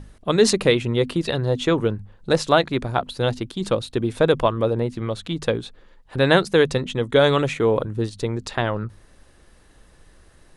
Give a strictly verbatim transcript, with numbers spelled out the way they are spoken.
On this occasion, Yaquita and her children, less likely perhaps than at Iquitos to be fed upon by the native mosquitoes, had announced their intention of going on ashore and visiting the town.